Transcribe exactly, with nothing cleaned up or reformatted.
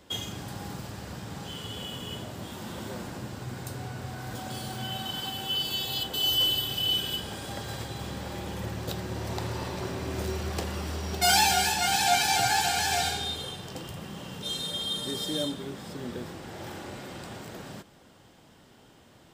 D C M cylinder.